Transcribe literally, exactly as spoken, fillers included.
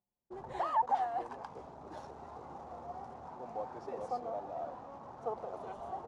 Non botte solo sono... sotto la